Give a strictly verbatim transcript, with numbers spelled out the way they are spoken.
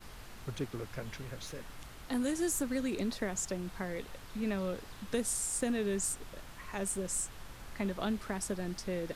particular country have said. And this is the really interesting part. You know, this synod is has this kind of unprecedented